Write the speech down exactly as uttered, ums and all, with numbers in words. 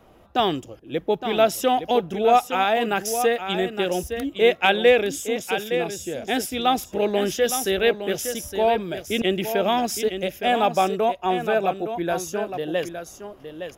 Les populations ont droit à un accès ininterrompu et à les ressources financières. Un silence prolongé serait perçu comme une indifférence et un abandon envers la population de l'Est.